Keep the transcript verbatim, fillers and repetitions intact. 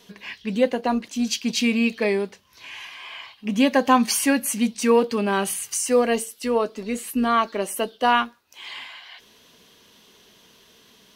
Где-то там птички чирикают. Где-то там все цветет у нас, все растет, весна, красота.